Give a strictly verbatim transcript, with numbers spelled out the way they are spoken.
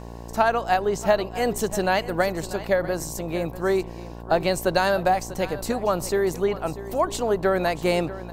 Title, at least heading into tonight. The Rangers took care of business in game three against the Diamondbacks to take a two one series lead. Unfortunately, during that game,